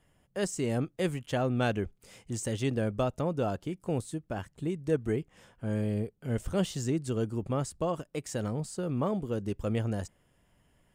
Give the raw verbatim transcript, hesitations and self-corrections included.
E C M Every Child Matter. Il s'agit d'un bâton de hockey conçu par Clay Debray, un, un franchisé du regroupement Sport Excellence, membre des Premières Nations.